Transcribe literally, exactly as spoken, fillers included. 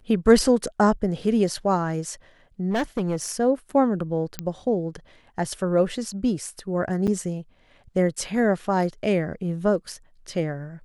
He bristled up in hideous wise. Nothing is so formidable to behold as ferocious beasts who are uneasy. Their terrified air evokes terror.